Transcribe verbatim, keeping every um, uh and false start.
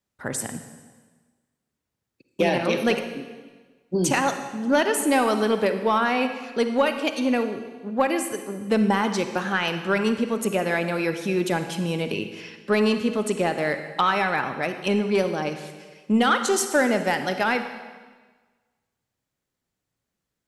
person. Yeah. You know, like, mm. tell, let us know a little bit why, like what can, you know, what is the, the magic behind bringing people together? I know you're huge on community, bringing people together I R L, right? In real life, not just for an event. Like I